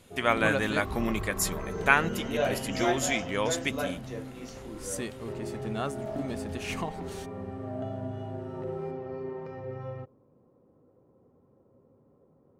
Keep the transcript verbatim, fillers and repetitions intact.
Festival della comunicazione, tanti et prestigiosi gli ospiti. C'est ok, c'était naze du coup, mais c'était chiant.